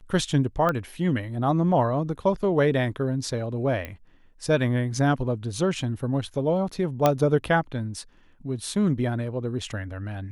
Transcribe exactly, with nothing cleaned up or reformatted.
Christian departed fuming, and on the morrow the Clotho weighed anchor and sailed away, setting an example of desertion from which the loyalty of Blood's other captains would soon be unable to restrain their men.